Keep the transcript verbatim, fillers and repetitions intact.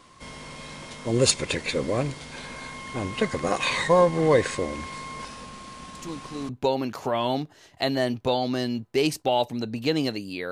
on this particular one. And look at that horrible waveform. To include Bowman Chrome and then Bowman Baseball from the beginning of the year.